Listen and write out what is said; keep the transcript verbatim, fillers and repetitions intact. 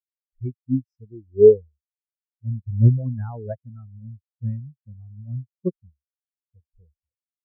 Take me to the wall, and can no more now reckon on one's friends than on one's cooking, said Porthos.